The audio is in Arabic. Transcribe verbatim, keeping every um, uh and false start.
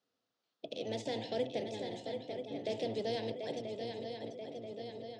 مثلا حوار التركيب ده كان بيضيع من